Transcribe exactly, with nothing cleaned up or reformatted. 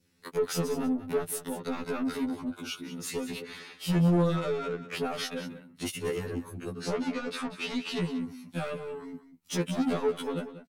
Sondern Platz, doch, da hat er ein Drehbuch mitgeschrieben. Das soll sich hier nur äh, klarstellen. Nicht wieder eher den Computer. Sonniger von Peking. Ähm, Jet Li in der Hauptrolle.